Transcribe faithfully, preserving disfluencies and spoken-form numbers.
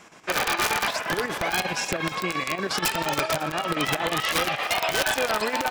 thirty-five seventeen. Anderson coming on the timeout, leaves that one short. Gets it on rebound.